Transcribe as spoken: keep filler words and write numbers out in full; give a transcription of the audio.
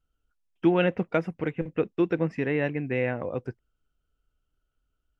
Tú en estos casos, por ejemplo, ¿tú te consideras alguien de au- autoestima?